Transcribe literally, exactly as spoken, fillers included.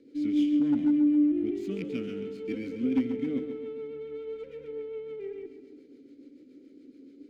so strong, but sometimes it is letting go.